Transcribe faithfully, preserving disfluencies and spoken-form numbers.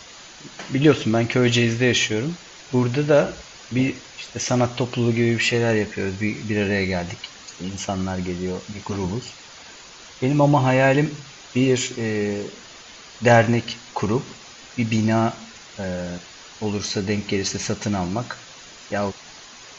Biliyorsun ben Köyceğiz'de yaşıyorum. Burada da bir işte sanat topluluğu gibi bir şeyler yapıyoruz. Bir, bir araya geldik. İşte insanlar geliyor, bir grubuz. Benim ama hayalim bir e, dernek kurup bir bina e, olursa denk gelirse satın almak. Ya